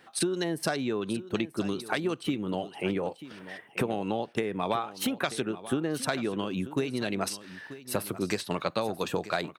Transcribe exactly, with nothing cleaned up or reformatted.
通年採用に取り組む採用チームの変容。今日のテーマは進化する通年採用の行方になります。早速ゲストの方をご紹介。